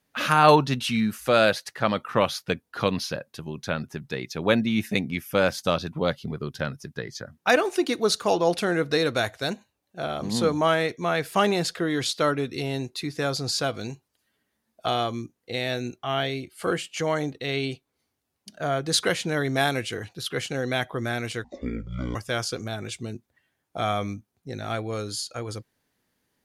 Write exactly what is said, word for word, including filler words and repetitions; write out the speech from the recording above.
how did you first come across the concept of alternative data? When do you think you first started working with alternative data? I don't think it was called alternative data back then. Um, mm. So my my finance career started in two thousand seven, um, and I first joined a uh, discretionary manager, discretionary macro manager, North Asset Management. Um, you know, I was I was a